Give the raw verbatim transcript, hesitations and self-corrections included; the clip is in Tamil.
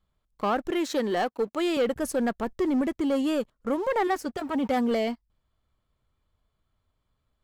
கார்ப்பரேஷன்ல குப்பைய எடுக்க சொன்ன பத்து நிமிடத்திலேயே ரொம்ப நல்லா சுத்தம் பண்ணிட்டாங்களே.